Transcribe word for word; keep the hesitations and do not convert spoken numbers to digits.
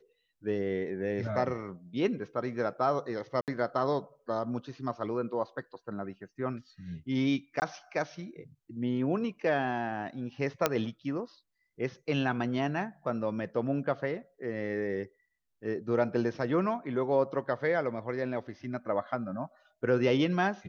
de, de claro. estar bien, de estar hidratado, estar hidratado da muchísima salud en todo aspecto, hasta en la digestión. Sí. Y casi, casi mi única ingesta de líquidos es en la mañana cuando me tomo un café eh, eh, durante el desayuno y luego otro café, a lo mejor ya en la oficina trabajando, ¿no? Pero de ahí en más,